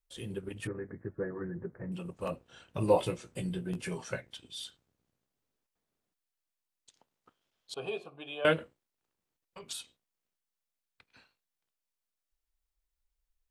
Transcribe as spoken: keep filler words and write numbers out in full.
individually, because they really dependent upon a lot of individual factors. So here's a video. Oops.